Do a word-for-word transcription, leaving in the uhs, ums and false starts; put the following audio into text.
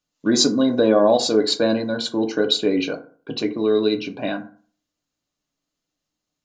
Recently, they are also expanding their school trips to Asia, particularly Japan.